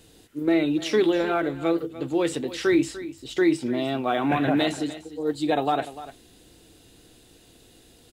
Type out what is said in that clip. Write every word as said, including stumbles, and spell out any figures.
Man, you truly are the, vo the voice of the streets, the streets, man. Like, I'm on the message boards. You got a lot of